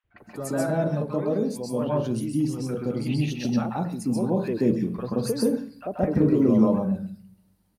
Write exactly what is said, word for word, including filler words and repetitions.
Акціонерне товариство може здійснювати розміщення акцій з двох типів – простих та привілейованих.